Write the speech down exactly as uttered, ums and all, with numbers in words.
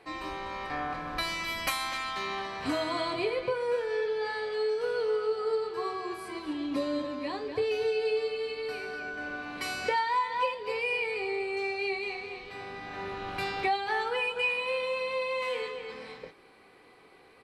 Hari berlalu, musim berganti, dan kini kau ingin